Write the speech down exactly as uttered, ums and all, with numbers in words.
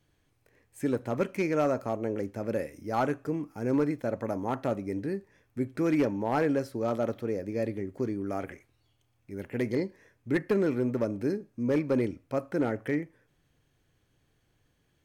சில தவிர்க்க இயலாத காரணங்களை தவிர யாருக்கும் அனுமதி தரப்பட மாட்டாது என்று விக்டோரியா மாநில சுகாதாரத்துறை அதிகாரிகள் கூறியுள்ளார்கள். இதற்கிடையில் பிரிட்டனில் இருந்து வந்து மெல்பர்னில் பத்து நாட்கள்